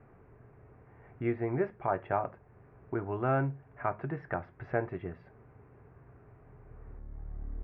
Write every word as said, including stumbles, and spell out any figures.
Using this pie chart, we will learn how to discuss percentages.